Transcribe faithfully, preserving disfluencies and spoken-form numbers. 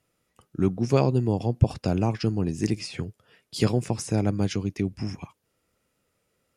Le gouvernement remporta largement les élections, qui renforcèrent la majorité au pouvoir.